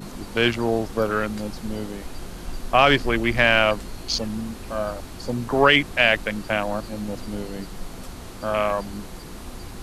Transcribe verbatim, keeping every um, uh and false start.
the visuals that are in this movie. Obviously, we have some uh, some great acting talent in this movie. Um,